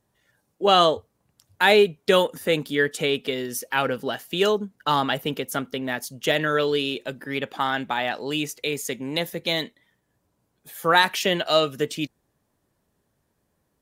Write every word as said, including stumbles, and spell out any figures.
Well, I don't think your take is out of left field. Um, I think it's something that's generally agreed upon by at least a significant fraction of the teachers